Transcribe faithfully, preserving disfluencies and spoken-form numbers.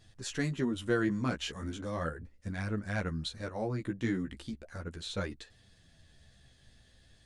The stranger was very much on his guard, and Adam Adams had all he could do to keep out of his sight.